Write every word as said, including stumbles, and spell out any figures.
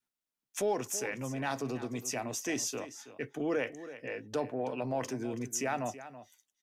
forse nominato da Domiziano stesso, eppure eh, dopo la morte di Domiziano